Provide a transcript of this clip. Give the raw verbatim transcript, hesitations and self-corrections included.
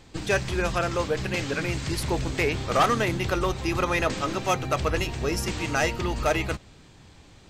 incharge వ్యవహారంలో వెంటనే నిర్ణయం తీసుకోకుంటే రానున్న ఎన్నికల్లో తీవ్రమైన భంగపాటు తప్పదని వైసీపీ నాయకులు కార్యకర్తలు